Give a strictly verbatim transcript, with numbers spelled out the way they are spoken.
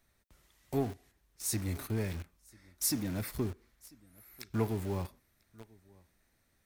Oh, c'est bien cruel, c'est bien affreux. Le revoir.